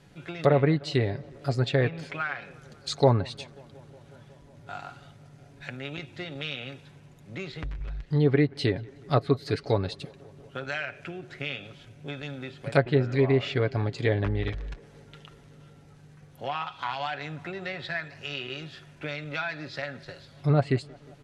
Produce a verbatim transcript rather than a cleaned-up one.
Правритти означает склонность. Нивритти — отсутствие склонности. Итак, есть две вещи в этом материальном мире. У нас есть